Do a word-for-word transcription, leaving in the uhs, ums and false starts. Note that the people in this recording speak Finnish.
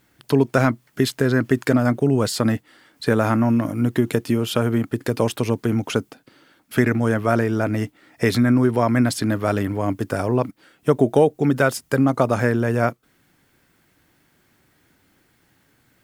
tullut tähän pisteeseen pitkän ajan kuluessa, niin siellähän on nykyketjuissa hyvin pitkät ostosopimukset firmojen välillä, niin ei sinne nui vaan mennä sinne väliin, vaan pitää olla joku koukku, mitä sitten nakata heille ja